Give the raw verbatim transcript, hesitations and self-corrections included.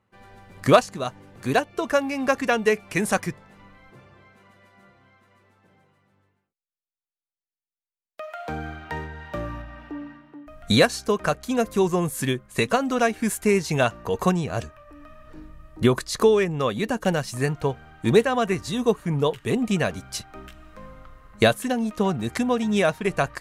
詳しくはグラッド管弦楽団で検索。癒しと活気が共存するセカンドライフステージがここにある。緑地公園の豊かな自然と梅田までじゅうごふんの便利な立地、安らぎとぬくもりにあふれた